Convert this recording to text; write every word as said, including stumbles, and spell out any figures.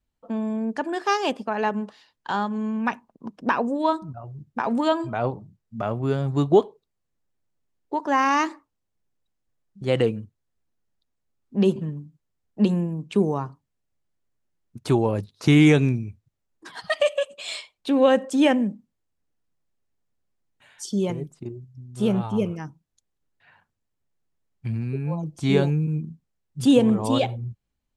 Ừm, các nước khác này thì gọi là, ờm, mạnh bạo vua, Bạo bạo vương. Bạo Bạo vương, vương quốc. Quốc gia. Gia đình. Đình. Đình chùa. Chùa chiêng. Chùa chiền. Chết Chiền. chưa. Chiền À. tiền à? Chùa Ừm, chiền. chiêng. Thua Chiền rồi. chiện.